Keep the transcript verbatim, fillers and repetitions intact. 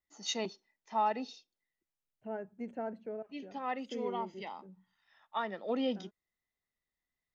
şey tarih Ta- dil, tarih, coğrafya. dil, tarih, Şehirle coğrafya. gittin. Aynen oraya Ha. gittim.